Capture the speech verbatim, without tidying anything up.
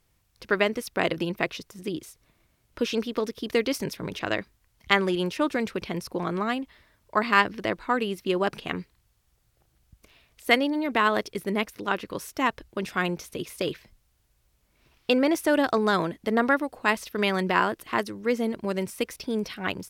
to prevent the spread of the infectious disease, pushing people to keep their distance from each other, and leading children to attend school online or have their parties via webcam. Sending in your ballot is the next logical step when trying to stay safe. In Minnesota alone, the number of requests for mail-in ballots has risen more than sixteen times